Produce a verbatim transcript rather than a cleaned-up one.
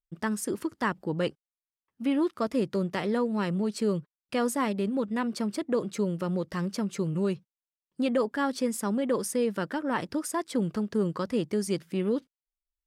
tăng sự phức tạp của bệnh. Virus có thể tồn tại lâu ngoài môi trường, kéo dài đến một năm trong chất độn trùng và một tháng trong chuồng nuôi. Nhiệt độ cao trên sáu mươi độ C và các loại thuốc sát trùng thông thường có thể tiêu diệt virus.